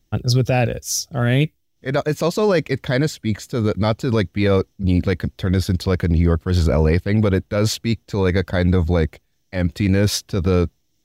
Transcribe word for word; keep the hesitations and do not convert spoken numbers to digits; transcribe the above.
is what that is. All right. It, it's also like, it kind of speaks to the, not to like be a need, like turn this into like a New York versus L A thing, but it does speak to like a kind of like emptiness to the